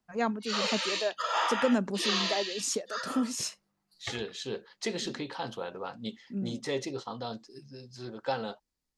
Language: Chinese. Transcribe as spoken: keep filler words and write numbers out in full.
要么就是他觉得这根本不是应该人写的东西。是是，这个是可以看出来的吧？你你在这个行当这这个干了